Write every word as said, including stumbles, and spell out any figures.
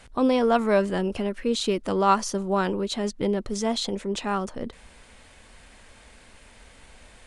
Only a lover of them can appreciate the loss of one which has been a possession from childhood.